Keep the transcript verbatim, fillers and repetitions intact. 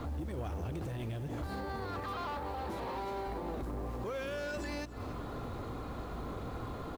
Give me a while. I'll get the hang of it. Well, it